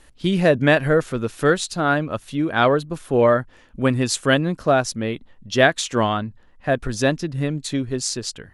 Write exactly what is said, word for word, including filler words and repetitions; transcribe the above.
He had met her for the first time a few hours before, when his friend and classmate, Jack Strawn, had presented him to his sister.